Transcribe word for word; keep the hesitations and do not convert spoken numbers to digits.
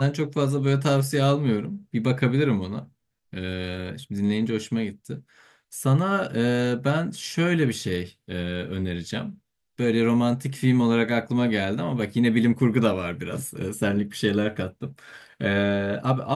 Ben çok fazla böyle tavsiye almıyorum. Bir bakabilirim ona. Ee, şimdi dinleyince hoşuma gitti. Sana e, ben şöyle bir şey e, önereceğim. Böyle romantik film olarak aklıma geldi ama bak yine bilim kurgu da var biraz. Ee, senlik bir şeyler kattım. Ee, abi